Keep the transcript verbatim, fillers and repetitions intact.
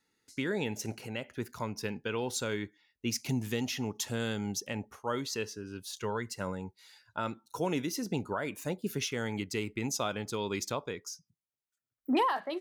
experience and connect with content, but also these conventional terms and processes of storytelling. Um, Courtney, this has been great. Thank you for sharing your deep insight into all these topics. Yeah, thank